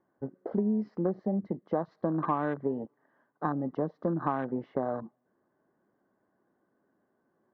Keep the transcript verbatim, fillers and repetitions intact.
Please listen to Justin Harvey on the Justin Harvey Show.